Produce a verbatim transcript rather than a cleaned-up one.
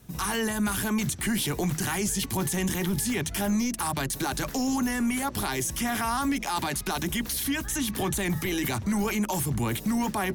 Alle machen mit. Küche um dreißig Prozent reduziert. Granitarbeitsplatte ohne Mehrpreis. Keramikarbeitsplatte gibt's vierzig Prozent billiger. Nur in Offenburg. Nur bei